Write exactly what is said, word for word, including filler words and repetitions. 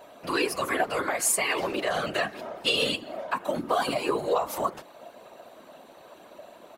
do ex-governador Marcelo Miranda e acompanha aí o, a foto.